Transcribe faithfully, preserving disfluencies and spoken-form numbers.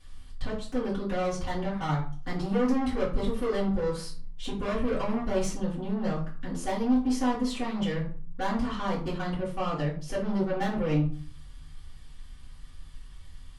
touched the little girl's tender heart, and yielding to a pitiful impulse, she brought her own basin of new milk, and setting it beside the stranger, ran to hide behind her father, suddenly remembering